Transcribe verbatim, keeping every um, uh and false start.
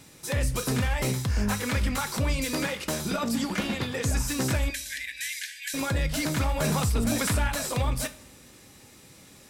But tonight, I can make you my queen and make love to you endless. It's insane. Money keep flowing, hustlers moving silent, so I'm